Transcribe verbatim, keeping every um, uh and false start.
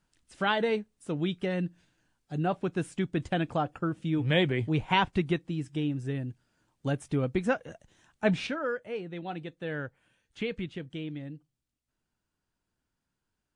It's Friday. It's the weekend. Enough with this stupid ten o'clock curfew. Maybe. We have to get these games in. Let's do it. Because I'm sure, A, they want to get their championship game in.